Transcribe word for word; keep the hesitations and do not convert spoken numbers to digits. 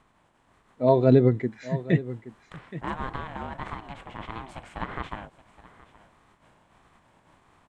اه غالبا كده. اه غالبا كده. لا ما ده هو دخل الجيش مش عشان يمسك سلاح، عشان